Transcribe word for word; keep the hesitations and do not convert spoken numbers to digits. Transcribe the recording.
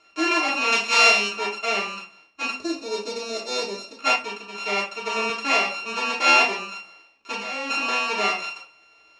Dinner had now drawn to its end, and people were giving their orders for coffee to be served to them on the terrace and in the gardens, with Rose among the rest.